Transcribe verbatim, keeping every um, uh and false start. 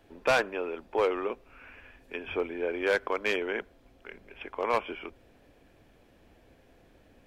espontáneo del pueblo en solidaridad con Eve. Se conoce su